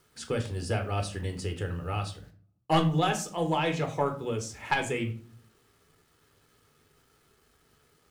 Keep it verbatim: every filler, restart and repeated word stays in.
Next question, is that roster an N C A A tournament roster? Unless Elijah Harkless has a